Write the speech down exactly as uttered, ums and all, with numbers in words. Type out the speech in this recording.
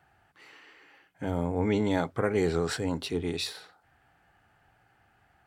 у меня прорезался интерес.